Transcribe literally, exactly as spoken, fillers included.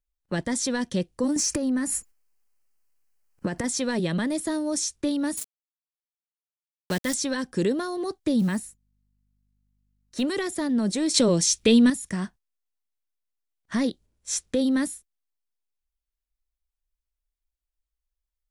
私は結婚しています。私は山根さんを知っています。私は車を持っています。木村さんの住所を知っていますか？はい、知っています。